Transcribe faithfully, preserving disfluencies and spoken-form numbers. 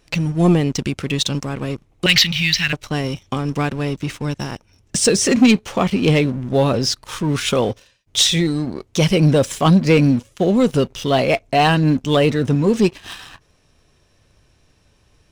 Woman to be produced on Broadway. Langston Hughes had a play on Broadway before that. So Sidney Poitier was crucial to getting the funding for the play and later the movie.